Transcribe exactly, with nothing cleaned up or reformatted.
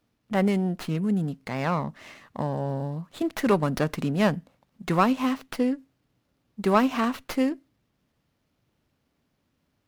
라는 질문이니까요. 어, 힌트로 먼저 드리면 Do I have to? Do I have to?